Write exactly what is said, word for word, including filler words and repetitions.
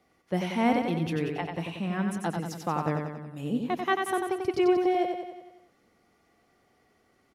The head injury at the hands of his father may have had something to do with it.